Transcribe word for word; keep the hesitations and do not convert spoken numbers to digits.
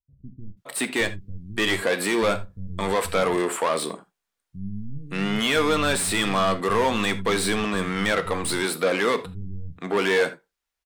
Практики переходила во вторую фазу. Невыносимо огромный по земным меркам звездолет, более